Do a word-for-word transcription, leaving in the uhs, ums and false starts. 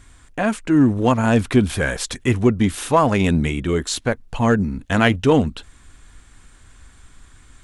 After what I've confessed, it would be folly in me to expect pardon, and I don't.